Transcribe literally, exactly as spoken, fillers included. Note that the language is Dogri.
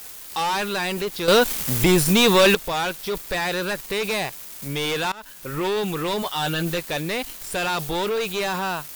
आयरलैंड च डिज्नी वर्ल्ड पार्क च पैर रखदे गै मेरा रोम-रोम आनंद कन्नै सराबोर होई गेआ हा।